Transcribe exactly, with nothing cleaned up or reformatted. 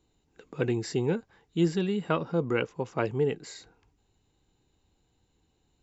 the budding singer easily held her breath for five minutes